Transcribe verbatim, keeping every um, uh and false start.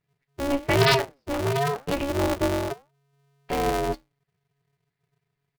Mesela sinemaya ilgili olduğunu e,